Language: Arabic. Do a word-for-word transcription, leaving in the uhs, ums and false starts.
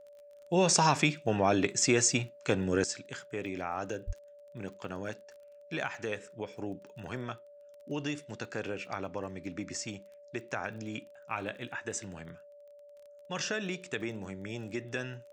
وهو صحفي ومعلق سياسي، كان مراسل إخباري لعدد من القنوات لأحداث وحروب مهمة، وضيف متكرر على برامج البي بي سي للتعليق على الأحداث المهمة. مارشال ليه كتابين مهمين جدا